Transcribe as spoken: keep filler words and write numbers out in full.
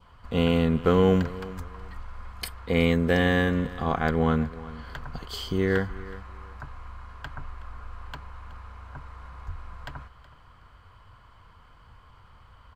and boom, and then I'll add one like here.